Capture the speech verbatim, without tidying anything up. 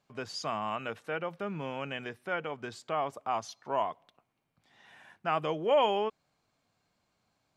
the sun, a third of the moon, and a third of the stars are struck. Now the world